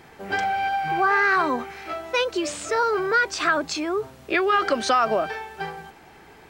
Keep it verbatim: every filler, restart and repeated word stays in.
Wow! Thank you so much, Hao-Chu. You're welcome, Sagwa.